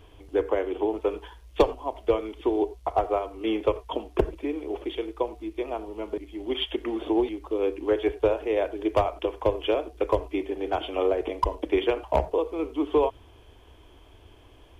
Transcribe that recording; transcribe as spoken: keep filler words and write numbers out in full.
their private homes, and some have done so as a means of competing, officially competing. And remember, if you wish to do so, you could register here at the Department of Culture to compete in the National Lighting Competition, or persons do so